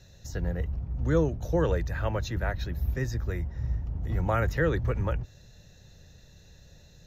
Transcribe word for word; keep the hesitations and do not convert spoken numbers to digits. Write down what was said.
And it will correlate to how much you've actually physically, you know, monetarily put in money.